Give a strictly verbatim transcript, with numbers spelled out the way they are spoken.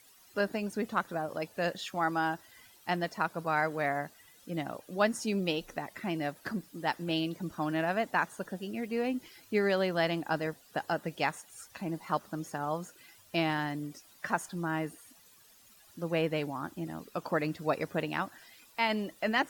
the things we've talked about, like the shawarma and the taco bar, where, you know, once you make that kind of com- that main component of it, that's the cooking you're doing. You're really letting other the, uh, the guests kind of help themselves and customize the way they want, you know, according to what you're putting out. And and that's